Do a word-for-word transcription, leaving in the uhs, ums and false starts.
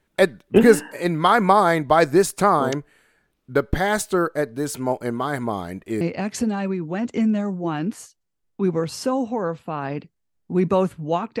And because in my mind, by this time, the pastor at this moment, in my mind, is... X and I, we went in there once. We were so horrified. We both walked